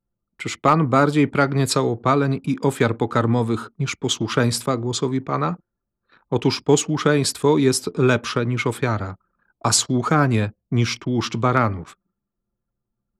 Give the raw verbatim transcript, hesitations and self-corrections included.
Czyż Pan bardziej pragnie całopaleń i ofiar pokarmowych niż posłuszeństwa głosowi Pana? Otóż posłuszeństwo jest lepsze niż ofiara, a słuchanie niż tłuszcz baranów.